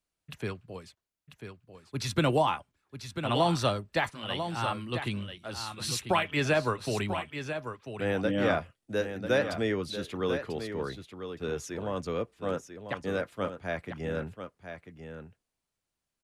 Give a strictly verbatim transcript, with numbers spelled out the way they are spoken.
midfield boys, midfield boys, which has been a while. Which has been and a Alonso while. definitely, Alonso um, looking definitely, as um, sprightly as ever at forty-one. Sprightly as ever at forty-one. Man, that, yeah, yeah. that, Man, that, that yeah. to me was that, just a really cool story. Just a really to cool see Alonso up front, see Alonso in that front pack again, front pack again.